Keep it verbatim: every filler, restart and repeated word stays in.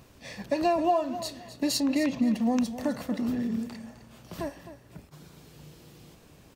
And I want this engagement runs preferably.